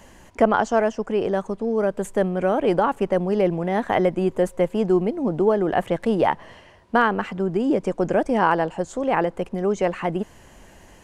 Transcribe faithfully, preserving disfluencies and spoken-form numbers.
كما أشار شكري إلى خطورة استمرار ضعف تمويل المناخ الذي تستفيد منه الدول الأفريقية مع محدودية قدرتها على الحصول على التكنولوجيا الحديثة